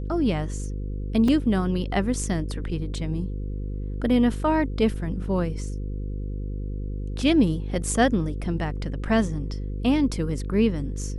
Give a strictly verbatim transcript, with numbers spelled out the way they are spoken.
"Oh, yes, and you've known me ever since," repeated Jimmy, but in a far different voice. Jimmy had suddenly come back to the present and to his grievance.